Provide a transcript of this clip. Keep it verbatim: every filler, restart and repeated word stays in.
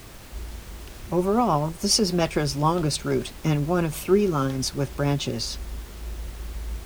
Overall, this is Metra's longest route and one of three lines with branches.